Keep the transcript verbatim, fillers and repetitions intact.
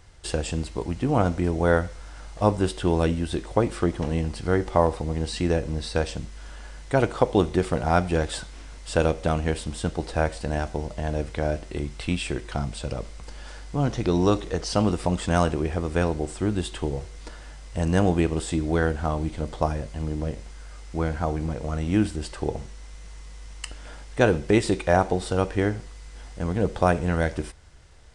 sessions, but we do want to be aware of this tool. I use it quite frequently and it's very powerful. We're going to see that in this session. Got a couple of different objects set up down here, some simple text in Apple, and I've got a t-shirt comp set up. We want to take a look at some of the functionality that we have available through this tool, and then we'll be able to see where and how we can apply it, and we might where and how we might want to use this tool. We've got a basic Apple set up here, and we're going to apply interactive